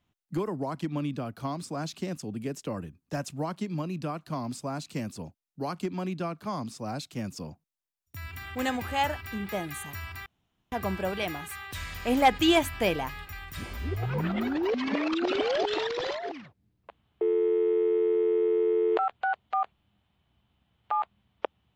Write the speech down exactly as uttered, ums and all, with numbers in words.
Go to rocketmoney.com slash cancel to get started. That's rocketmoney.com slash cancel. rocketmoney.com slash cancel. Una mujer intensa, con problemas. Es la tía Estela.